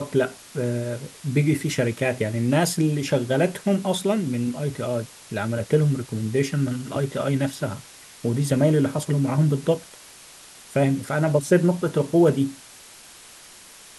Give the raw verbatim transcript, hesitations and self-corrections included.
لا، آه، بيجي في شركات، يعني الناس اللي شغلتهم اصلا من الاي تي اي، اللي عملت لهم ريكومنديشن من الاي تي اي نفسها، ودي زمايلي اللي حصلوا معاهم بالضبط. فاهم؟ فانا بصيت نقطة القوة دي.